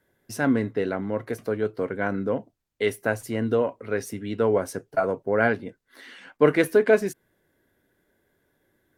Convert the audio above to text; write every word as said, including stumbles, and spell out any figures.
Precisamente el amor que estoy otorgando está siendo recibido o aceptado por alguien. Porque estoy casi